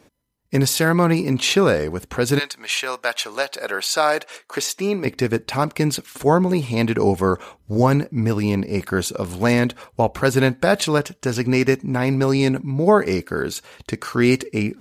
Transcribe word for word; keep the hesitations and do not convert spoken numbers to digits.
In a ceremony in Chile with President Michelle Bachelet at her side, Christine McDivitt Tompkins formally handed over one million acres of land, while President Bachelet designated nine million more acres to create a